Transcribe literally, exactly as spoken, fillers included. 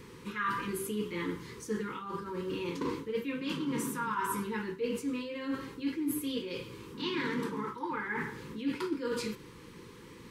half and seed them so they're all going in. But if you're making a sauce and you have a big tomato, you can seed it, and or or you can go to